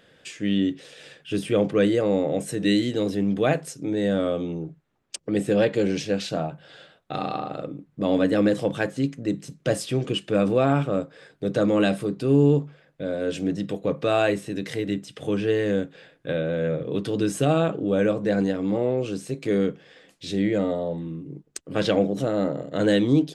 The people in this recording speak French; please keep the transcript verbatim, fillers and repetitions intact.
Je suis, je suis employé en, en C D I dans une boîte, mais, euh, mais c'est vrai que je cherche à, à, bah, on va dire, mettre en pratique des petites passions que je peux avoir, euh, notamment la photo. Euh, je me dis pourquoi pas essayer de créer des petits projets euh, euh, autour de ça. Ou alors dernièrement, je sais que j'ai eu un, enfin, j'ai rencontré un, un ami